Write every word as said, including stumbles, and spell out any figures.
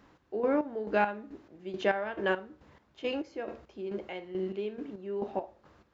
Arumugam Vijiaratnam Chng Seok Tin and Lim Yew Hock